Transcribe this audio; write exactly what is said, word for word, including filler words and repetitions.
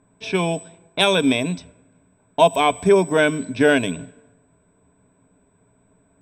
essential element of our pilgrim journey.